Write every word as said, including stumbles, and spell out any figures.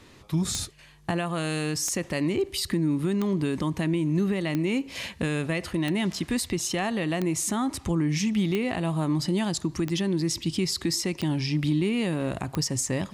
tous ? Alors, euh, cette année, puisque nous venons de, d'entamer une nouvelle année, euh, va être une année un petit peu spéciale, l'année sainte pour le jubilé. Alors, euh, Monseigneur, est-ce que vous pouvez déjà nous expliquer ce que c'est qu'un jubilé, euh, à quoi ça sert ?